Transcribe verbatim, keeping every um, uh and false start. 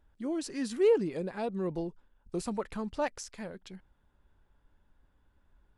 Yours is really an admirable, though somewhat complex, character.